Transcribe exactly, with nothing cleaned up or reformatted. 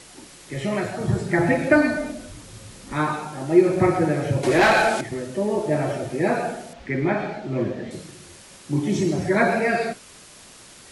que son las cosas que afectan a la mayor parte de la sociedad y sobre todo de la sociedad que más lo necesita. Muchísimas gracias.